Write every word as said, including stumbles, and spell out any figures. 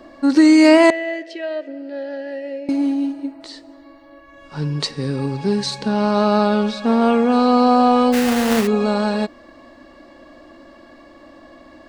to the edge of night, until the stars are all alight.